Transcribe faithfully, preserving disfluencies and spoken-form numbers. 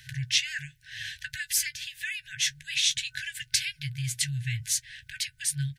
Bruchero, the Pope said he very much wished he could have attended these two events, but it was not